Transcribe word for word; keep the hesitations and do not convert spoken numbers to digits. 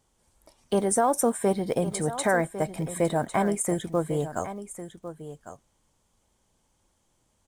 It is also fitted into a turret that can fit on any suitable vehicle.